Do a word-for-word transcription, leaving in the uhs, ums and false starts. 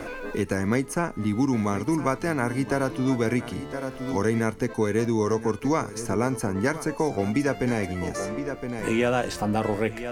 Eta emaitza liburu mardul batean argitaratu du berriki, orain arteko eredu orokortua zalantzan jartzeko gonbidapena eginez. Egia da, estandar horrek